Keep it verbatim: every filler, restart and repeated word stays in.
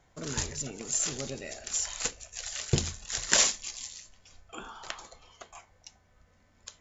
the magazine and see what it is.